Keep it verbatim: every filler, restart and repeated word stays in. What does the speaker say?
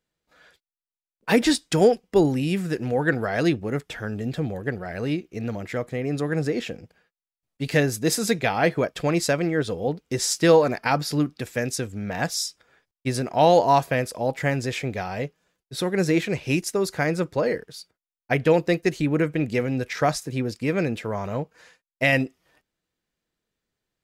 I just don't believe that Morgan Rielly would have turned into Morgan Rielly in the Montreal Canadiens organization, because this is a guy who at twenty-seven years old is still an absolute defensive mess. He's an all offense, all transition guy. This organization hates those kinds of players. I don't think that he would have been given the trust that he was given in Toronto. And